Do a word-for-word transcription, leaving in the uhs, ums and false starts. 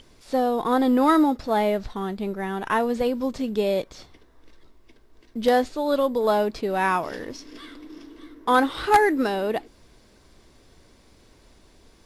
So on a normal play of Haunting Ground, I was able to get just a little below two hours. On hard mode,